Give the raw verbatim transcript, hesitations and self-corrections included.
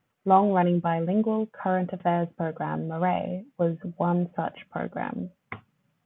Long-running bilingual current affairs program "Marae" was one such program.